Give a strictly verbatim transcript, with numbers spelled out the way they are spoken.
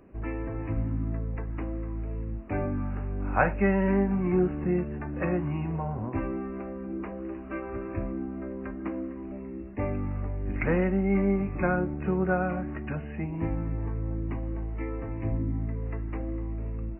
I can't use it anymore. This lady got too dark to see.